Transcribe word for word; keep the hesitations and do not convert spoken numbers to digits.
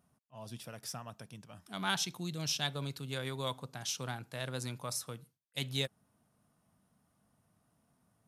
az ügyfelek számát tekintve. A másik újdonság, amit ugye a jogalkotás során tervezünk, az, hogy egyértelmű